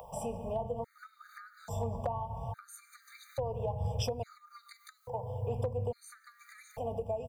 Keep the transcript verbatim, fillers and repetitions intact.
Sí, mira, tenemos que consultar historia. Yo me esto que te que no te caí.